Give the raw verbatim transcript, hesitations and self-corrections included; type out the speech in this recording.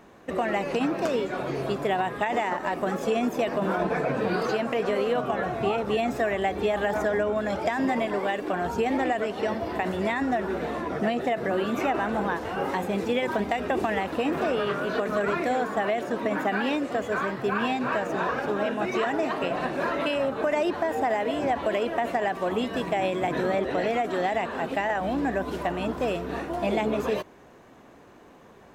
Con la gente y, y trabajar a, a conciencia, como, como siempre yo digo, con los pies bien sobre la tierra, solo uno estando en el lugar, conociendo la región, caminando en nuestra provincia, vamos a, a sentir el contacto con la gente y, y por sobre todo saber sus pensamientos, sus sentimientos, sus, sus emociones, que, que por ahí pasa la vida, por ahí pasa la política, el, ayuda, el poder ayudar a, a cada uno, lógicamente, en, en las necesidades.